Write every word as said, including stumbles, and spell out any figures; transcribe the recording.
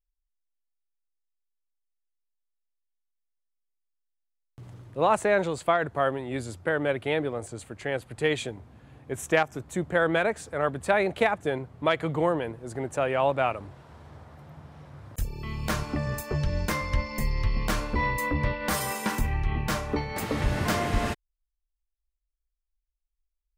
The Los Angeles Fire Department uses paramedic ambulances for transportation. It's staffed with two paramedics, and our battalion captain, Michael Gorman, is going to tell you all about them.